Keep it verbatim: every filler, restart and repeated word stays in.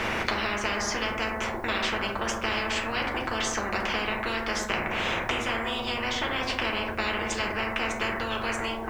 A házán született, második osztályos volt, mikor Szombathelyre költöztek. tizennégy évesen egy kerékpárüzletben kezdett dolgozni,